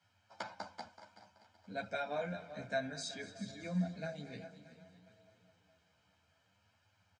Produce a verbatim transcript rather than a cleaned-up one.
La parole est à Monsieur Guillaume Larrivé.